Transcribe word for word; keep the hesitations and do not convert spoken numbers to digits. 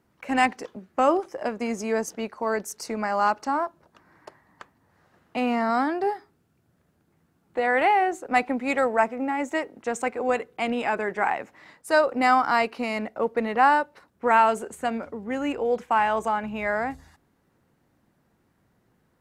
connect both of these U S B cords to my laptop, and there it is. My computer recognized it just like it would any other drive. So now I can open it up, browse some really old files on here.